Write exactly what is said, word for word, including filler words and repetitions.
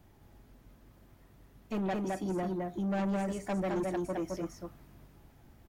en la piscina, y nadie se escandaliza por eso.